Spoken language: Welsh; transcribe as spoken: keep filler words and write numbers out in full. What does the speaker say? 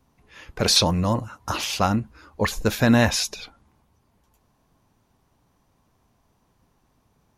Personol allan wrth y ffenest.